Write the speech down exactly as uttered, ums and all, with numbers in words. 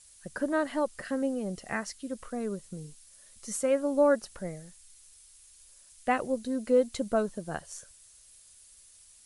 I could not help coming in to ask you to pray with me, to say the Lord's Prayer. That will do good to both of us.